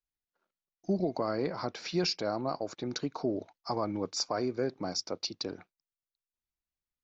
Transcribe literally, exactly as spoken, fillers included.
Uruguay hat vier Sterne auf dem Trikot, aber nur zwei Weltmeistertitel.